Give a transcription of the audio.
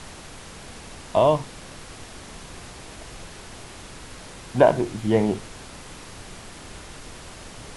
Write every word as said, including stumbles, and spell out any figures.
اه لا ب- يعني